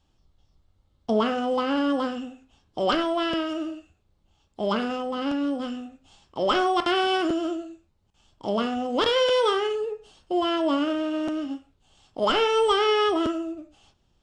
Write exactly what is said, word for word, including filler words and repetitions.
La la la, la la, la la la, la la, la la la, la la, la la.